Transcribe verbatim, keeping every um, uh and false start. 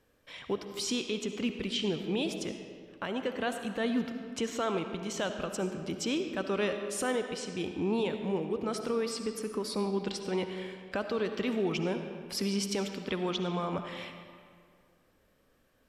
Вот все эти три причины вместе, они как раз и дают те самые пятьдесят процентов детей, которые сами по себе не могут настроить себе цикл сон-бодрствования, которые тревожны в связи с тем, что тревожна мама.